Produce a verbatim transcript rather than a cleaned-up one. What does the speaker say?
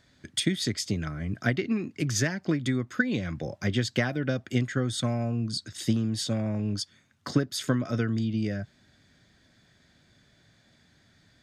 two sixty-nine, I didn't exactly do a preamble. I just gathered up intro songs, theme songs, clips from other media.